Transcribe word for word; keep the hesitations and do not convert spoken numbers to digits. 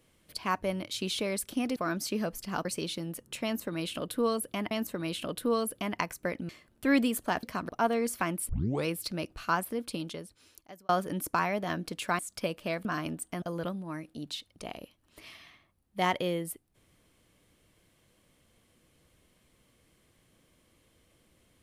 happen, she shares candid forums she hopes to help conversations, transformational tools, and transformational tools and expert. Through these platforms, others find ways to make positive changes, as well as inspire them to try to take care of minds and a little more each day. That is